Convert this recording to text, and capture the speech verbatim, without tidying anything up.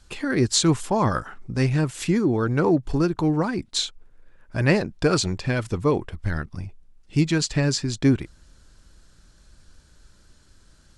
carry it so far they have few or no political rights. An ant doesn't have the vote, apparently. He just has his duty.